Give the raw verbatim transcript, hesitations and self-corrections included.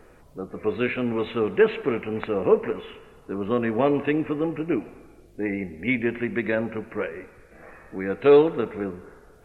that the position was so desperate and so hopeless, there was only one thing for them to do. They immediately began to pray. We are told that with